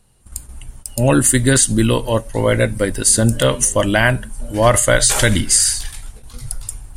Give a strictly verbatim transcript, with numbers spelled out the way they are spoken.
All figures below are provided by the Center for Land Warfare Studies.